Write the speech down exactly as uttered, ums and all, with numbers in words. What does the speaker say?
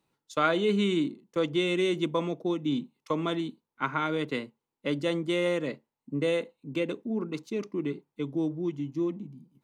so a yehi to jereji Bamako ɗi to Mali a hawete e janjere nde geɗe urde certude e gobuji joɗiɗi.